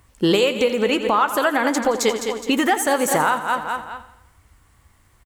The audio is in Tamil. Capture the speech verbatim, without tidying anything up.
லேட் டெலிவரி, பார்சலும் நனைஞ்சு போச்சு. இதுதான் சர்வீஸா?